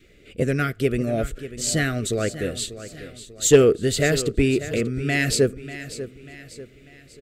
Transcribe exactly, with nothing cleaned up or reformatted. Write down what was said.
and they're not giving they're off not giving sounds, off like, sounds this. like this. So this has so to be a massive, massive, massive